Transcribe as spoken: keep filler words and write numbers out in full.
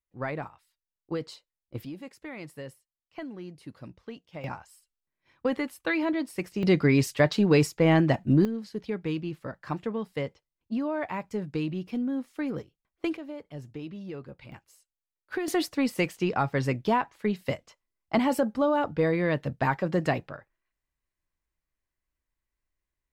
right off, which, if you've experienced this, can lead to complete chaos. With its three hundred sixty degree stretchy waistband that moves with your baby for a comfortable fit, your active baby can move freely. Think of it as baby yoga pants. Cruisers three sixty offers a gap-free fit and has a blowout barrier at the back of the diaper,